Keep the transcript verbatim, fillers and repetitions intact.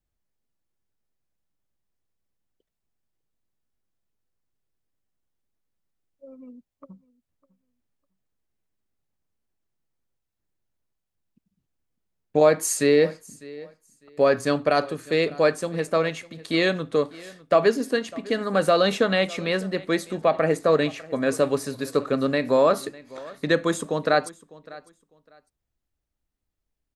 Pode ser, pode ser um prato feio, pode ser um restaurante pequeno, tô... talvez um restaurante pequeno, não, mas a lanchonete mesmo, depois tu vá para restaurante, começa vocês dois tocando o negócio e depois tu contrata